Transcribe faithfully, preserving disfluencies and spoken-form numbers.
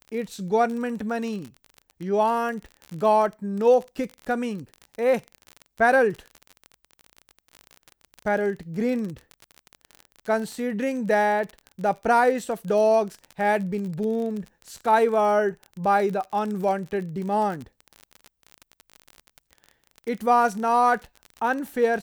It's government money. You aren't got no kick coming, eh, Perrault? Perrault grinned, considering that the price of dogs had been boomed skyward by the unwanted demand. It was not unfair